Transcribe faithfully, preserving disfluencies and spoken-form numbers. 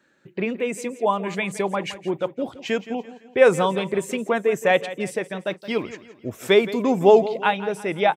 trinta e cinco anos, venceu uma disputa por título pesando entre cinquenta e sete e setenta quilos. O feito do Volk ainda seria